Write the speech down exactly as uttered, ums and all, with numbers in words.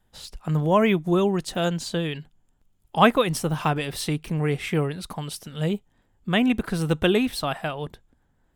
and the worry will return soon. I got into the habit of seeking reassurance constantly, mainly because of the beliefs I held.